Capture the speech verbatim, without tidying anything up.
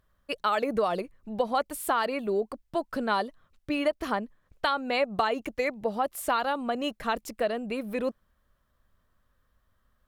ਆਲੇ ਦੁਆਲੇ ਬਹੁਤ ਸਾਰੇ ਲੋਕ ਭੁੱਖ ਨਾਲ ਪੀੜਤ ਹਨ ਤਾਂ ਮੈਂ ਬਾਈਕ 'ਤੇ ਬਹੁਤ ਸਾਰਾ ਮਨੀ ਖ਼ਰਚ ਕਰਨ ਦੇ ਵਿਰੁੱਧ